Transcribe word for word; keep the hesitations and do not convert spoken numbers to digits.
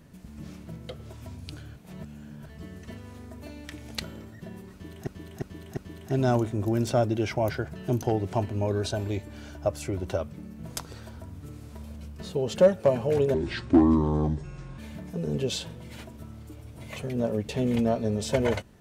And now we can go inside the dishwasher and pull the pump and motor assembly up through the tub. So we'll start by holding up the spray arm and then just turn that retaining nut in the center